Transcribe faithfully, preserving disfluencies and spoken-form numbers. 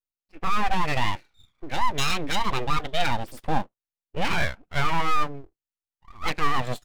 Good editor. Good, man, good. I'm glad to be here. This is cool. Yeah, um, I can just